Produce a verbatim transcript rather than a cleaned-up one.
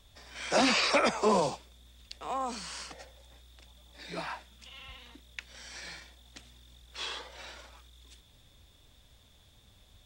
Oh. Oh. Ja.